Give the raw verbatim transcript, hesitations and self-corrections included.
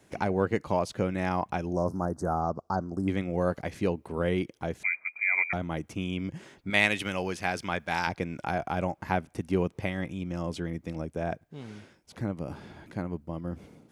I work at Costco now. I love my job. I'm leaving work. I feel great. I feel by my team. Management always has my back, and I, I don't have to deal with parent emails or anything like that. Hmm. It's kind of a kind of a bummer.